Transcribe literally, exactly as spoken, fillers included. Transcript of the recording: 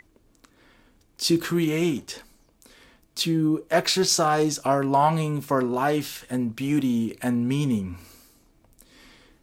to create, to exercise our longing for life and beauty and meaning.